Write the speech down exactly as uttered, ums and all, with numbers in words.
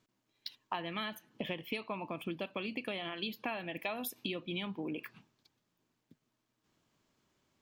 Además, ejerció como consultor político y analista de mercados y opinión pública.